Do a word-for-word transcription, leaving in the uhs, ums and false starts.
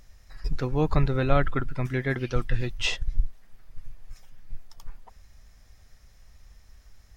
The work on the Vellard could be completed without a hitch.